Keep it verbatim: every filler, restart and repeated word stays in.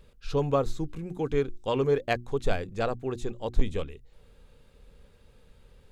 সোমবার সুপ্রিম কোর্টের কলমের এক খোঁচায় যাঁরা পড়েছেন অথৈ জলে